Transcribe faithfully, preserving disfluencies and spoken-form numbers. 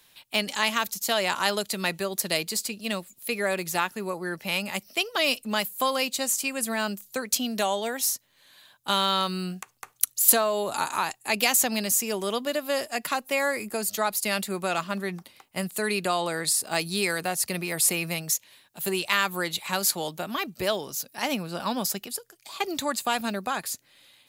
And I have to tell you, I looked at my bill today just to, you know, figure out exactly what we were paying. I think my, my full H S T was around thirteen dollars. Um, so I, I guess I'm going to see a little bit of a, a cut there. It goes drops down to about one hundred thirty dollars a year. That's going to be our savings for the average household. But my bill was, I think it was almost like it was heading towards five hundred bucks.